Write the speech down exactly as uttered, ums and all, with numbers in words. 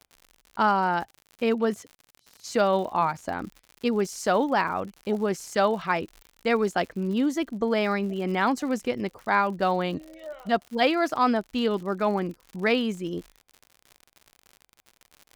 Uh, it was so awesome. It was so loud. It was so hype. There was like music blaring. The announcer was getting the crowd going. The players on the field were going crazy.